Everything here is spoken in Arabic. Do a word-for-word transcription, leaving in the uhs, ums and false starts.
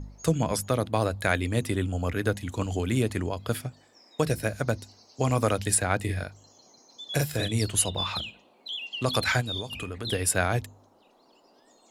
ثم أصدرت بعض التعليمات للممرضة الكونغولية الواقفة وتثاءبت ونظرت لساعتها. الثانية صباحاً. لقد حان الوقت لبضع ساعات